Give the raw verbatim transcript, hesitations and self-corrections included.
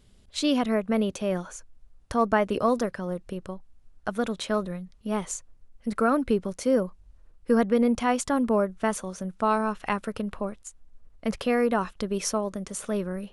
She had heard many tales, told by the older colored people, of little children, yes, and grown people too, who had been enticed on board vessels in far-off African ports and carried off to be sold into slavery.